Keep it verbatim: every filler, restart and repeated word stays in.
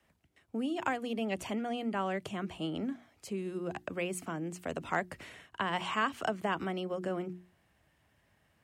We are leading a ten million dollars campaign to raise funds for the park. Uh, half of that money will go in